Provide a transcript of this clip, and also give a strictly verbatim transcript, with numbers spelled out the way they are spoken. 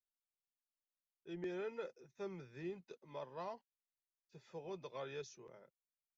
Imiren tamdint merra teffeɣ-d ɣer Yasuɛ.